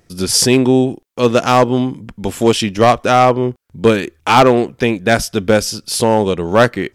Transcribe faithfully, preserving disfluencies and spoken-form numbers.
the single of the album before she dropped the album, but I don't think that's the best song of the record.